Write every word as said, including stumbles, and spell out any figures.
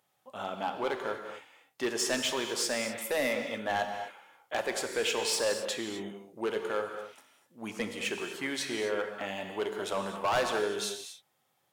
uh, Matt Whitaker, did essentially the same thing in that ethics officials said to Whitaker, we think you should recuse here, and Whitaker's own advisors